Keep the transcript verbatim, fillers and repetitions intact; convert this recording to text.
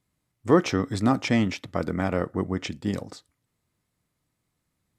Virtue is not changed by the matter with which it deals.